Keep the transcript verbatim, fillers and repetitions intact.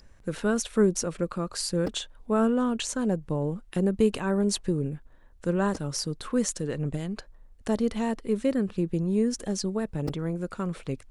The first fruits of Lecoq's search were a large salad bowl and a big iron spoon, the latter so twisted and bent that it had evidently been used as a weapon during the conflict.